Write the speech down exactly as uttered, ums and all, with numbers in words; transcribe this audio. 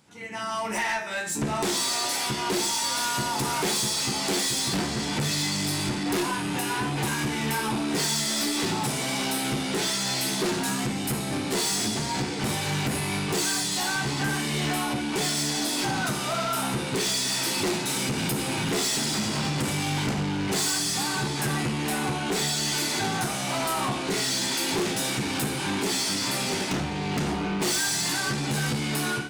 On heaven's door.